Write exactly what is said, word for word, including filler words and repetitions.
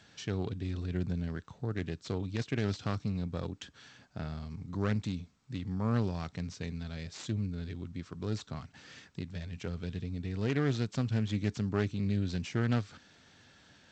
show a day later than I recorded it. So yesterday I was talking about um, Grunty, the Murloc, and saying that I assumed that it would be for BlizzCon. The advantage of editing a day later is that sometimes you get some breaking news, and sure enough,